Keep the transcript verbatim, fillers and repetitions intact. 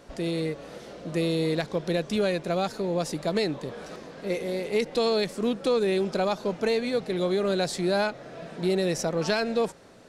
de, de las cooperativas de trabajo básicamente. Eh, eh, esto es fruto de un trabajo previo que el gobierno de la ciudad viene desarrollando.